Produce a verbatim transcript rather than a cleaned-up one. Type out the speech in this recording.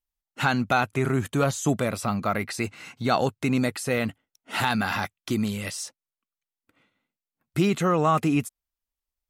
Hän päätti ryhtyä supersankariksi ja otti nimekseen Hämähäkkimies. Peter laati itse